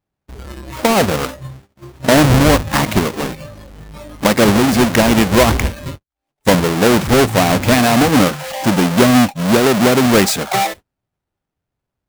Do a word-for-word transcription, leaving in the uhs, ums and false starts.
farther, or more accurately, like a laser-guided rocket, from the low-profile Can-Am owner to the young, yellow-blooded racer.